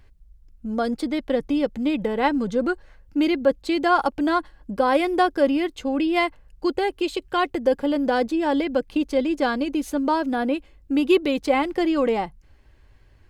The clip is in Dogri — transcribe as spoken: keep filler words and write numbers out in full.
मंच दे प्रति अपने डरै मूजब मेरे बच्चे दा अपना गायन दा करियर छोड़ियै कुतै किश घट्ट दखलअंदाजी आह्‌ले बक्खी चली जाने दी संभावना ने मिगी बेचैन करी ओड़ेआ ऐ।